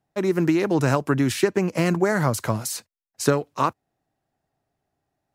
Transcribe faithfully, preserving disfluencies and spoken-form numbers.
might even be able to help reduce shipping and warehouse costs. So opt